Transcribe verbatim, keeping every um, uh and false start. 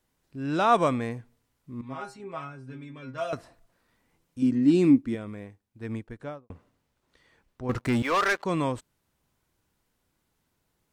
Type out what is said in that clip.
Lávame más y más de mi maldad y límpiame de mi pecado, porque yo reconozco